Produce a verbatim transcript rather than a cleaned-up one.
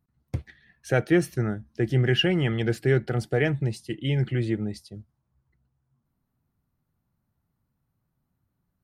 Соответственно, таким решениям недостает транспарентности и инклюзивности.